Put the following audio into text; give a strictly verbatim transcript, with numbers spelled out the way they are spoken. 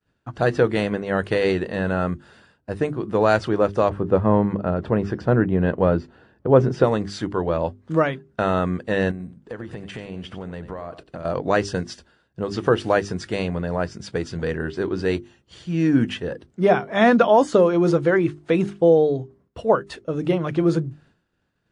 Taito game in the arcade, and um, I think the last we left off with the home uh, twenty-six hundred unit was it wasn't selling super well. Right. Um, and everything changed when they brought uh, licensed. And it was the first licensed game when they licensed Space Invaders. It was a huge hit. Yeah, and also it was a very faithful port of the game. Like it was a